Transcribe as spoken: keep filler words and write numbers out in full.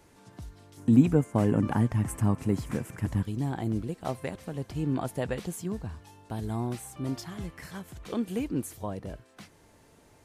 Liebevoll und alltagstauglich wirft Katharina einen Blick auf wertvolle Themen aus der Welt des Yoga. Balance, mentale Kraft und Lebensfreude.